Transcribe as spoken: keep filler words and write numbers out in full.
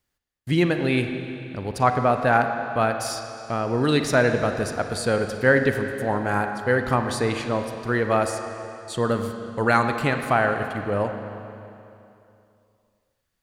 vehemently, and we'll talk about that, but uh, we're really excited about this episode. It's a very different format. It's very conversational. It's the three of us sort of around the campfire, if you will.